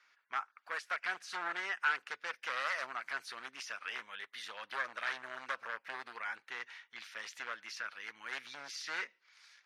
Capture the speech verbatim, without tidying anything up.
Ma questa canzone anche perché è una canzone di Sanremo, l'episodio andrà in onda proprio durante il Festival di Sanremo e vinse